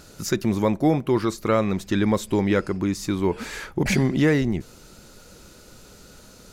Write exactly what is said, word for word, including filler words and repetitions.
с этим звонком тоже странным, с телемостом якобы из СИЗО. В общем, я и не...